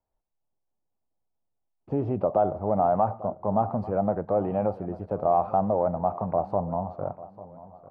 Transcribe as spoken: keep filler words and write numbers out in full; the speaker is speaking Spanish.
Sí, sí, total. O sea, bueno, además, con, con más considerando que todo el dinero si lo hiciste trabajando, bueno, más con razón, ¿no? O sea.